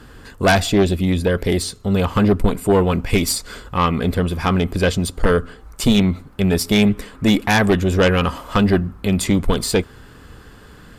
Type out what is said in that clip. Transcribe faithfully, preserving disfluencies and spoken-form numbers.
Last year's, if you use their pace, only one hundred point four one pace um, in terms of how many possessions per team in this game. The average was right around one hundred two point six.